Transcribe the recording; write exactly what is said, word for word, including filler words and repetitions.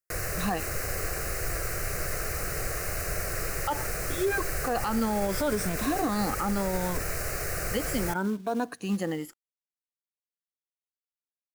はい。あ、っていうか、あの、そうですね、多分、あの、列に並ばなくていいんじゃないです